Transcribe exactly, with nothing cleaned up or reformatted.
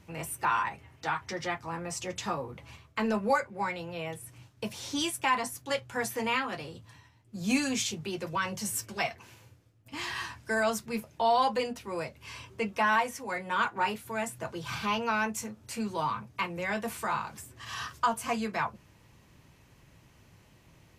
this guy, Doctor Jekyll and Mister Toad. And the wart warning is, if he's got a split personality, you should be the one to split. Girls, we've all been through it. The guys who are not right for us that we hang on to too long, and they're the frogs. I'll tell you about